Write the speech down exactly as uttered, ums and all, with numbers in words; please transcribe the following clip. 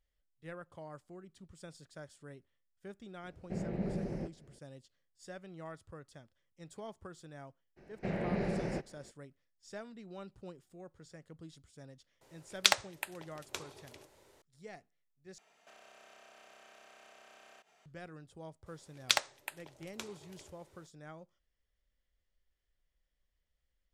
Derek Carr, forty-two percent success rate, fifty-nine point seven percent completion percentage, seven yards per attempt. In twelve personnel, fifty-five percent success rate, seventy-one point four percent completion percentage, and seven point four yards per attempt. Yet, this better in twelve personnel. McDaniels used twelve personnel